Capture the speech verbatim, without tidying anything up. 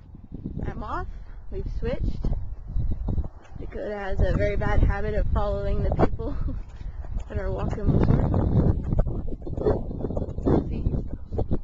I'm off. We've switched. Dakota has a very bad habit of following the people that are walking more.